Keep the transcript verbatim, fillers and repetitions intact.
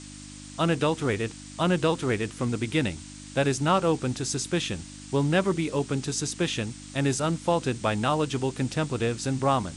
Unadulterated, unadulterated from the beginning, that is not open to suspicion, will never be open to suspicion, and is unfaulted by knowledgeable contemplatives and Brahmins.